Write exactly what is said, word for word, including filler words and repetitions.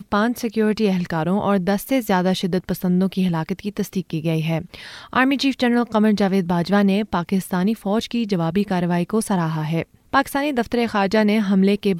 पांच सिक्योरिटी एहलकारों और दस से ज़्यादा शिद्दत पसंदों की हलाकत की तस्दीक की गई है। Army chief general Qamar Javed Bajwa ने पाकिस्तानी फ़ौज की जवाबी कार्रवाई को सराहा है। पाकिस्तानी दफ्तर ख़ारजा ने हमले के